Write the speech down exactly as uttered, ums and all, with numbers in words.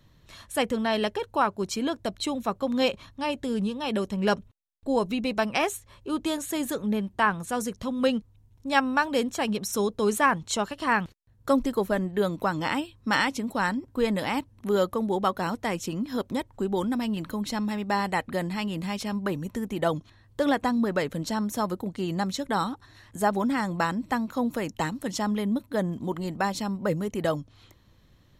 Giải thưởng này là kết quả của chiến lược tập trung vào công nghệ ngay từ những ngày đầu thành lập của vê pê Bank S, ưu tiên xây dựng nền tảng giao dịch thông minh nhằm mang đến trải nghiệm số tối giản cho khách hàng. Công ty cổ phần Đường Quảng Ngãi, mã chứng khoán Q N S vừa công bố báo cáo tài chính hợp nhất quý bốn năm hai nghìn không trăm hai mươi ba đạt gần hai nghìn hai trăm bảy mươi tư tỷ đồng, tức là tăng mười bảy phần trăm so với cùng kỳ năm trước đó. Giá vốn hàng bán tăng không phẩy tám phần trăm lên mức gần một nghìn ba trăm bảy mươi tỷ đồng.